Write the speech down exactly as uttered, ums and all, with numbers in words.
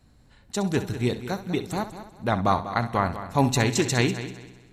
trong việc thực hiện các biện pháp đảm bảo an toàn phòng cháy chữa cháy,